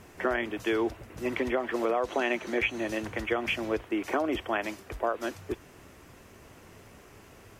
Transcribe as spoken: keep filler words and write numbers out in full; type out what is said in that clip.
trying to do, in conjunction with our planning commission and in conjunction with the county's planning department,